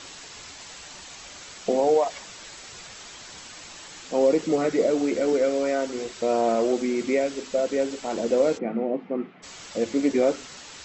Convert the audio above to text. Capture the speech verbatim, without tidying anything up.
وهو هو رتمه هادي قوي قوي قوي يعني. فهو بيعزف بقى بيعزف على الادوات يعني. هو اصلا في فيديوهات